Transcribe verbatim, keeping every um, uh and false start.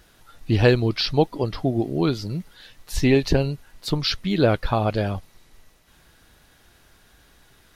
wie Helmut Schmuck und Hugo Olsen zählten zum Spielerkader.